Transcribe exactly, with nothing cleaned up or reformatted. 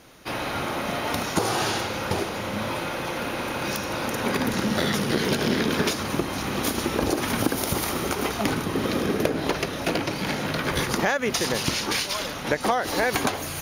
Heavy today. The cart heavy.